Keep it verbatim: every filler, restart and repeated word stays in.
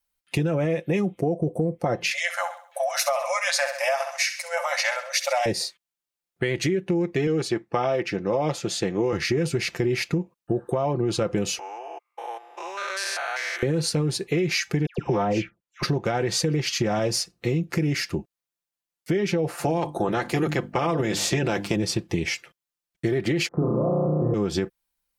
que não é nem um pouco compatível com os valores eternos que o Evangelho nos traz. Bendito o Deus e Pai de nosso Senhor Jesus Cristo, o qual nos abençoou bênçãos espirituais nos lugares celestiais em Cristo. Veja o foco naquilo que Paulo ensina aqui nesse texto. Ele diz que o Deus e